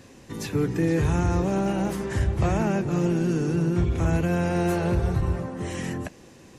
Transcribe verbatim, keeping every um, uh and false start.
ছোটে হাওয়া পাগল পারা।